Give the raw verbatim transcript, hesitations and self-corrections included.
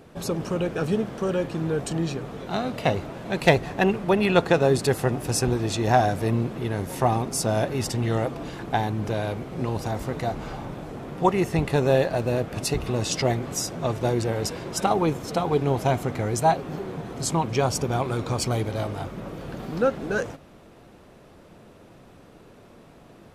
Some product, a unique product in uh, Tunisia. Okay, okay. And when you look at those different facilities you have in, you know, France, uh, Eastern Europe, and um, North Africa, what do you think are the are the particular strengths of those areas? Start with start with North Africa. Is that it's not just about low cost labour down there? Not. not